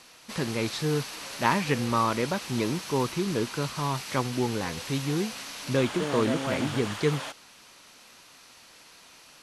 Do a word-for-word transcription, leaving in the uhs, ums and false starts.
Thần ngày xưa đã rình mò để bắt những cô thiếu nữ cơ ho trong buôn làng phía dưới, nơi chúng tôi lúc nãy dừng chân.